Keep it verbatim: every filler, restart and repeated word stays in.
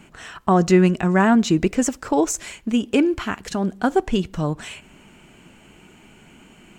are doing around you, because of course the impact on other people